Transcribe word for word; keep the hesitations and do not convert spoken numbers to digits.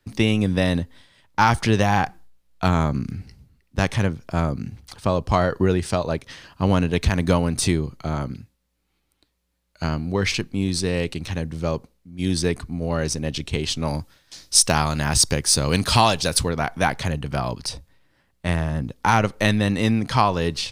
thing. And then after that, um, that kind of um, fell apart. Really felt like I wanted to kind of go into um, um, worship music and kind of develop music more as an educational style and aspect. So in college, that's where that, that kind of developed. And out of and then in college,